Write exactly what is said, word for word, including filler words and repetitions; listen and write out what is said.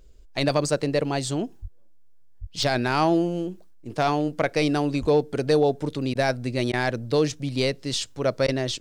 Ainda vamos atender mais um? Já não? Então, para quem não ligou, perdeu a oportunidade de ganhar dois bilhetes por apenas